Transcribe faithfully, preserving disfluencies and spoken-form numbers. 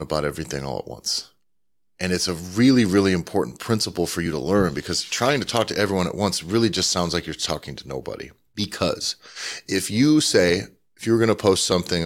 about everything all at once. And it's a really, really important principle for you to learn, because trying to talk to everyone at once really just sounds like you're talking to nobody. Because if you say, if you were going to post something